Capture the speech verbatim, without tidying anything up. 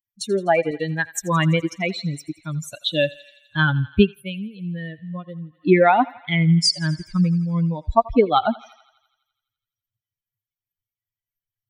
interrelated, and that's why meditation has become such a um, big thing in the modern era and um, becoming more and more popular.